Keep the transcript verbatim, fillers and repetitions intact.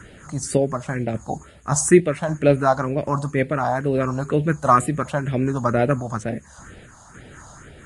सौ परसेंट आपको अस्सी परसेंट प्लस दिया करूंगा। और जो पेपर आया दो हजार उन्नीस का उसमें तिरासी परसेंट हमने तो बताया था वो फंसा है।